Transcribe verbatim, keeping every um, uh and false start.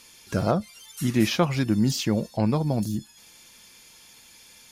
Il est chargé de mission en Normandie.